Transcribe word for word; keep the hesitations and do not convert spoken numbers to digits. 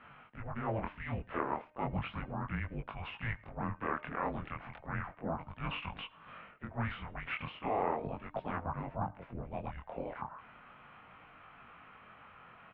They were now on a field path by which they were unable to escape the road back to Allington for the greater part of the distance, and Grayson reached a stile and had clambered over it before Lilia caught her.